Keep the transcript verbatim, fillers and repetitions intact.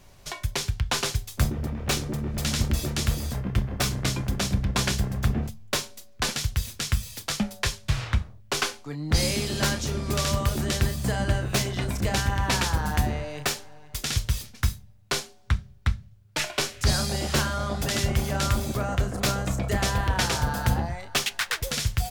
Grenade launcher roars in a television sky. Tell me how many young brothers must die.